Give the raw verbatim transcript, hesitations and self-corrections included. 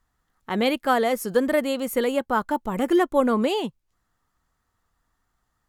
அமெரிக்கால சுதந்திர தேவி சிலைய பாக்க படகுல போனோமே.